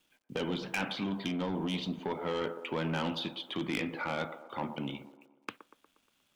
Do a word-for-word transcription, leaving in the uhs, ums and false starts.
There was absolutely no reason for her to announce it to the entire company.